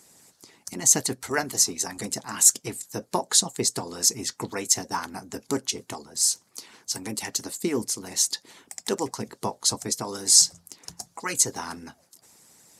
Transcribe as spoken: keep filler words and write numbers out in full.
In a set of parentheses, I'm going to ask if the box office dollars is greater than the budget dollars. So I'm going to head to the fields list, double click box office dollars, greater than